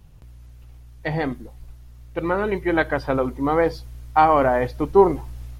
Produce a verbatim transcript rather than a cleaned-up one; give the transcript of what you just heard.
Ejemplo: tu hermano limpió la casa la última vez, ahora es tu turno.